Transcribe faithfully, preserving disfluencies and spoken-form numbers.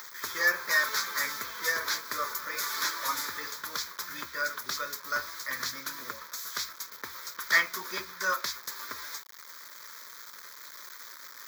Share tabs and share with your friends on Facebook, Twitter, Google Plus and many more. And to get the